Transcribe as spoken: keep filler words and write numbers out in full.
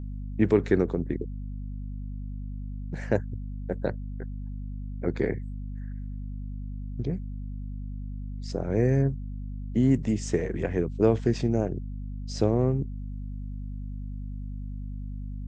¿Y por qué no contigo? Ok, ok. Vamos a ver. Y dice, viajero profesional. Son